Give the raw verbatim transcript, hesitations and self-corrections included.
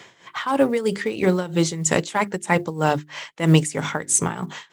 how to really create your love vision to attract the type of love that makes your heart smile.